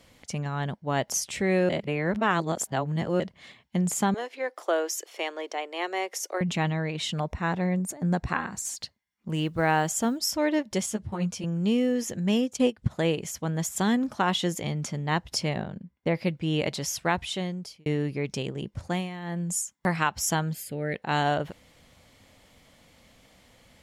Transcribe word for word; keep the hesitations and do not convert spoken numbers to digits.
on what's true, and some of your close family dynamics or generational patterns in the past. Libra, some sort of disappointing news may take place when the sun clashes into Neptune. There could be a disruption to your daily plans, perhaps some sort of